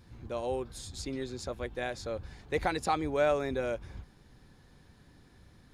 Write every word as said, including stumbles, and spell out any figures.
the old seniors and stuff like that. So they kind of taught me well, and uh,